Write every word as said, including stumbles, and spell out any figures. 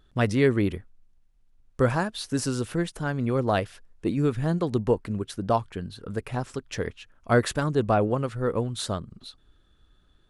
My dear reader, perhaps this is the first time in your life that you have handled a book in which the doctrines of the Catholic Church are expounded by one of her own sons.